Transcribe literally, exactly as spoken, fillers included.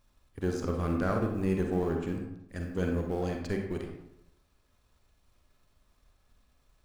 It is of undoubted native origin and venerable antiquity.